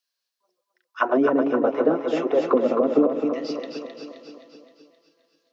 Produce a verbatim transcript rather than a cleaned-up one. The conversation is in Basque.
Anaiarekin batera zurezko negozioak egiten ziren.